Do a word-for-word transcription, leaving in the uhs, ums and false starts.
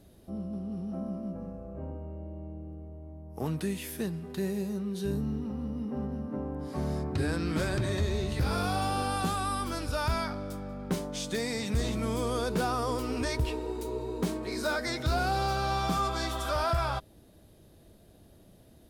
Und ich find den Sinn. Denn wenn ich Amen sag, steh ich nicht nur da und nick. Ich sag, ich glaub, ich trag